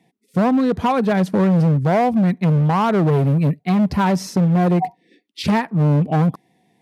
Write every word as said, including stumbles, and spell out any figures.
formally apologized for his involvement in moderating an anti-Semitic chat room on